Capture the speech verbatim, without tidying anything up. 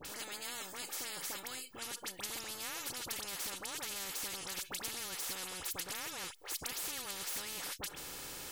Для меня быть собой, для меня внутренняя свобода, я все больше делаю своему программе, спасибо своих